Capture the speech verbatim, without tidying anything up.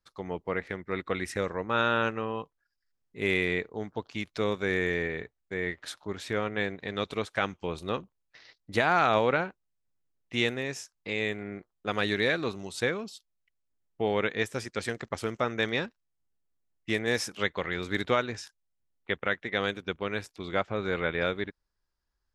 como por ejemplo el Coliseo Romano, eh, un poquito de, de excursión en, en otros campos, ¿no? Ya ahora tienes en la mayoría de los museos, por esta situación que pasó en pandemia, tienes recorridos virtuales, que prácticamente te pones tus gafas de realidad virtual